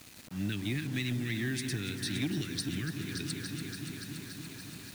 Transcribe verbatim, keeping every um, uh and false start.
No, you have many more years to, to utilize the market.